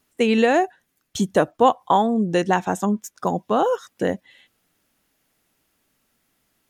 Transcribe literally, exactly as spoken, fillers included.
t'es là, pis t'as pas honte de la façon que tu te comportes,